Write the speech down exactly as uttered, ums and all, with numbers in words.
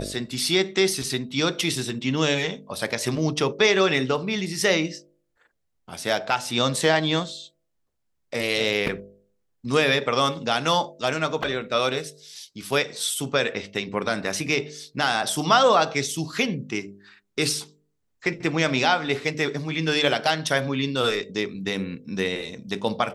sesenta y siete, sesenta y ocho y sesenta y nueve, o sea que hace mucho, pero en el dos mil dieciséis, o sea, casi once años, eh, nueve, perdón, ganó, ganó una Copa Libertadores y fue súper este, importante. Así que, nada, sumado a que su gente es gente muy amigable, gente, es muy lindo de ir a la cancha, es muy lindo de, de, de, de, de compartir